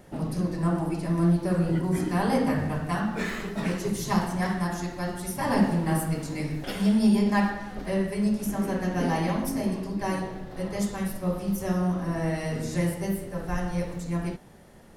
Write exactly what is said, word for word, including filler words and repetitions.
bo trudno mówić o monitoringu w toaletach, prawda? Czy w szatniach, na przykład przy salach gimnastycznych. Niemniej jednak wyniki są zadowalające i tutaj też Państwo widzą, że zdecydowanie uczniowie